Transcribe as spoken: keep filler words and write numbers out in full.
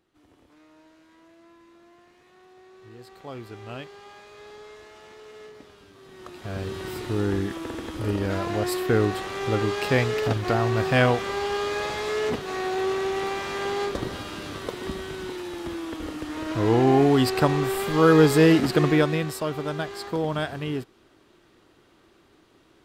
He is closing, mate. Okay, through the uh, Westfield little kink and down the hill. Oh, he's come through, is he? He's going to be on the inside for the next corner, and he is